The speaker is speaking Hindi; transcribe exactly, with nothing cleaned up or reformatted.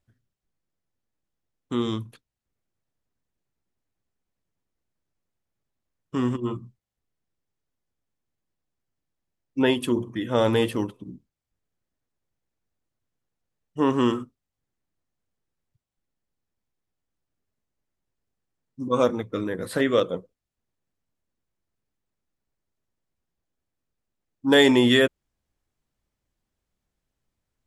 हम्म। हम्म। हम्म। नहीं छूटती, हाँ नहीं छूटती। हम्म। हम्म। बाहर निकलने का, सही बात है। नहीं नहीं, ये